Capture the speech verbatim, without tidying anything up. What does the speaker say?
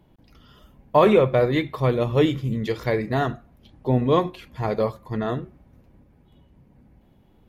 آیا برای کالاهایی که اینجا خریدم گمرک پرداخت کنم؟